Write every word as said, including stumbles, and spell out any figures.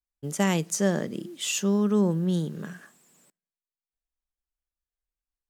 在这里输入密码。